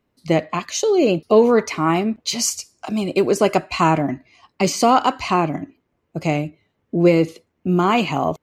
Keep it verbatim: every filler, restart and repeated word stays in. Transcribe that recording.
that actually over time, just, I mean, it was like a pattern. I saw a pattern, okay, with my health